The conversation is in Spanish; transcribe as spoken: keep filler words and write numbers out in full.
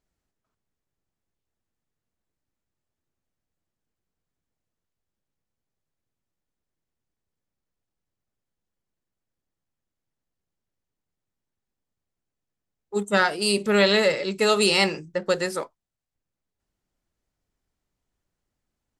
Pucha, y, pero él, él quedó bien después de eso.